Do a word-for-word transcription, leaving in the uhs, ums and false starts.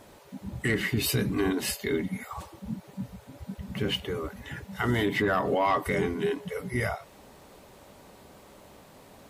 if you're sitting in a studio. Just do it. I mean, if you're out walking, then do it. Yeah.